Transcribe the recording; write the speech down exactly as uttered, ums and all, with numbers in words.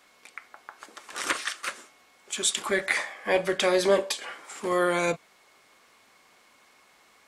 Just a quick advertisement for uh,